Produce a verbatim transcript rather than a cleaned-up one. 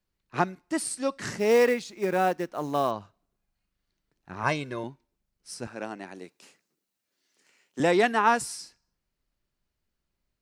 عم تسلك خارج إرادة الله، عينه سهرانة عليك. لا ينعس